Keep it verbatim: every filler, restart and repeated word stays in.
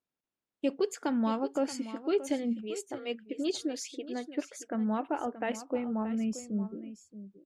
Якутська мова класифікується лінгвістами як північно-східна тюркська мова алтайської мовної сім'ї.